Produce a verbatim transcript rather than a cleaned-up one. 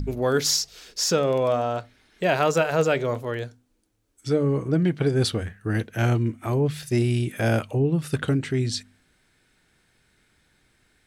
worse. So uh, yeah, how's that? How's that going for you? So let me put it this way, right? Um, all of the uh, all of the countries